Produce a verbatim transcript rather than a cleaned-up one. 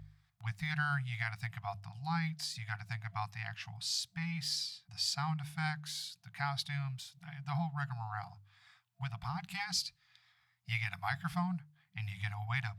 With theater, you got to think about the lights, you got to think about the actual space, the sound effects, the costumes, the, the whole rigmarole. With a podcast, you get a microphone and you get a way to